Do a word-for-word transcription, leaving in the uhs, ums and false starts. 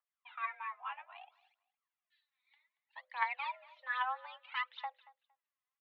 harm our waterways. The gardens not only catch up